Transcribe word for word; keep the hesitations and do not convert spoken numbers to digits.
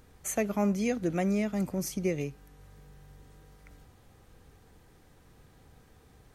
S'agrandir de manière inconsidérée.